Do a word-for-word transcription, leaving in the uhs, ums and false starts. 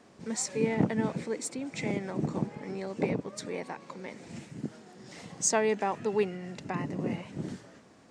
atmosphere, and hopefully steam train will come and you'll be able to hear that come in. Sorry about the wind, by the way.